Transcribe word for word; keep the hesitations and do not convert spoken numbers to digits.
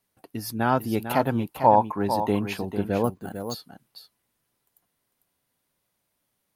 is now the Academy Park residential development.